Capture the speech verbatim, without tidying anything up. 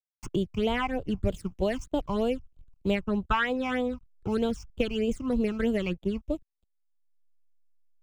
Y claro, y por supuesto, hoy me acompañan unos queridísimos miembros del equipo.